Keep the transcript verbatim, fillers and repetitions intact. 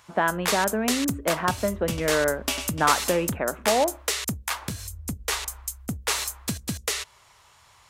family gatherings, it happens when you're not very careful.